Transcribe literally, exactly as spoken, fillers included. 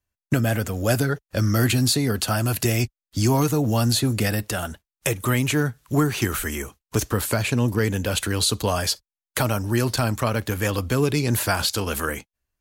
No matter the weather, emergency, or time of day, you're the ones who get it done. At Grainger, we're here for you with professional-grade industrial supplies. Count on real-time product availability and fast delivery.